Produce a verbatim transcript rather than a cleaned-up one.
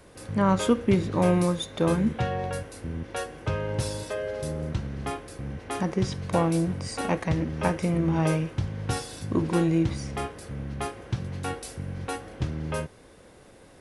Now soup is almost done. At this point, I can add in my ugu leaves.